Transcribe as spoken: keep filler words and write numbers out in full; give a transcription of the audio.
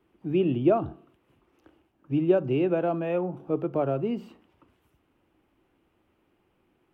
vilja. Vilja det være med og håpe paradis?